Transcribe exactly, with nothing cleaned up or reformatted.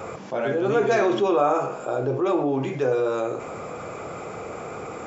But another guy also lah, uh, the fellow who did the